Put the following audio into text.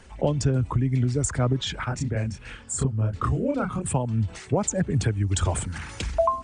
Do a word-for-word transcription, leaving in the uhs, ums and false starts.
Und äh, Kollegin Luisa Skrbic hat die Band zum äh, Corona-konformen WhatsApp-Interview getroffen.